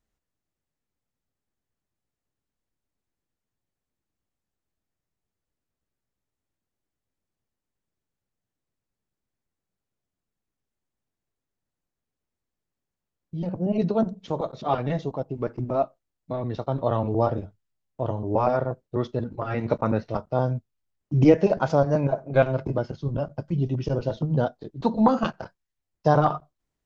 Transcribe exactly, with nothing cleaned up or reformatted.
Iya, katanya gitu kan suka, soalnya suka tiba-tiba eh, misalkan orang luar ya, orang luar terus dan main ke Pantai Selatan, dia tuh asalnya nggak nggak ngerti bahasa Sunda, tapi jadi bisa bahasa Sunda. Itu kumaha tah? Cara